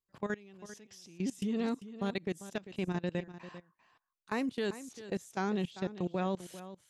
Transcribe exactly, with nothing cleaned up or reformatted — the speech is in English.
recording in the sixties, you know, a lot of good stuff came out of there. I'm just astonished at the wealth